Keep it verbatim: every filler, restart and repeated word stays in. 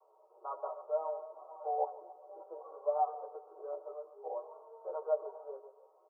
natação, esporte, incentivar essa criança no esporte. Quero agradecer